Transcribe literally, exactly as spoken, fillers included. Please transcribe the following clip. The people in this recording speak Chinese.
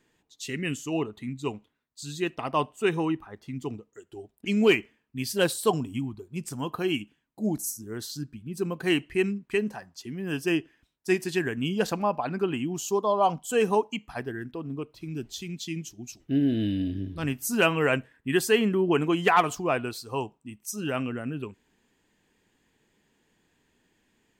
前面所有的听众直接达到最后一排听众的耳朵，因为你是来送礼物的，你怎么可以顾此而失彼？你怎么可以偏偏袒前面的这这这些人？你要想办法把那个礼物说到让最后一排的人都能够听得清清楚楚。嗯，那你自然而然，你的声音如果能够压得出来的时候，你自然而然那种